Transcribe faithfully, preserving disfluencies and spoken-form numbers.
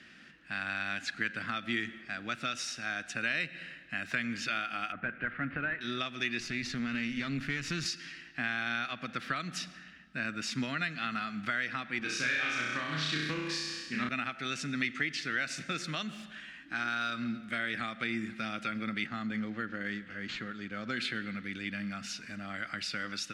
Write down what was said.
Uh, it's great to have you uh, with us uh, today. Uh, things uh, are a bit different today. Lovely to see so many young faces uh, up at the front uh, this morning, and I'm very happy to say, as I promised you folks, you're not going to have to listen to me preach the rest of this month. Um, very happy that I'm going to be handing over very, very shortly to others who are going to be leading us in our, our service.